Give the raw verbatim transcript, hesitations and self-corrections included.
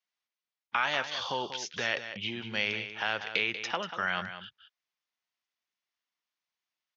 I have hopes that you may have a Telegram.